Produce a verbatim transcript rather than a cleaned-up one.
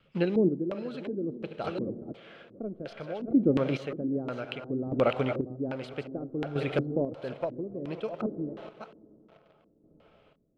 nel mondo della musica e dello spettacolo. Francesca Monti, giornalista italiana che collabora con i quotidiani Spettacolo, Musica, Sport e Il Popolo Veneto,